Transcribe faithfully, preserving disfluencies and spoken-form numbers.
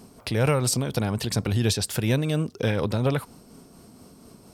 rörelserna utan även till exempel Hyresgästföreningen och den relationen